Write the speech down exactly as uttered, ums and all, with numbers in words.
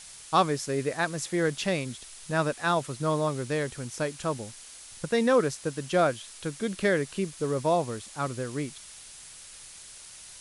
Obviously, the atmosphere had changed now that Alf was no longer there to incite trouble, but they noticed that the judge took good care to keep the revolvers out of their reach.